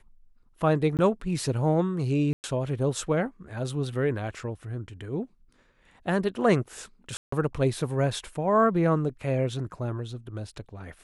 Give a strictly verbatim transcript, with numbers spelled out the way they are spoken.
Finding no peace at home, he sought it elsewhere, as was very natural for him to do, and at length discovered a place of rest far beyond the cares and clamours of domestic life.